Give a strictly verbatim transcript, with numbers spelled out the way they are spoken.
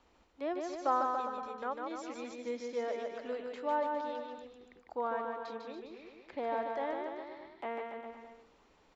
Names found in the nominees list this year include Chua Gim Guan Jimmy, Claire Tham, and